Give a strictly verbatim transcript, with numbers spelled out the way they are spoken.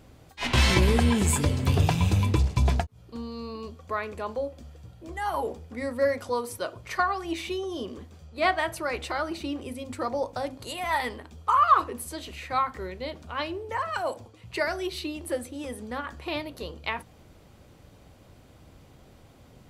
Crazy, man. Mm, Brian Gumbel? No, you're very close though. Charlie Sheen. Yeah, that's right. Charlie Sheen is in trouble again. Oh, it's such a shocker, isn't it? I know. Charlie Sheen says he is not panicking after